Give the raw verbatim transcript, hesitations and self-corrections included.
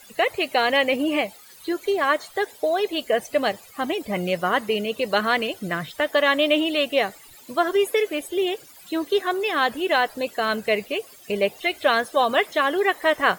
का ठिकाना नहीं है, क्योंकि आज तक कोई भी कस्टमर हमें धन्यवाद देने के बहाने नाश्ता कराने नहीं ले गया, वह भी सिर्फ इसलिए क्योंकि हमने आधी रात में काम करके इलेक्ट्रिक ट्रांसफार्मर चालू रखा था।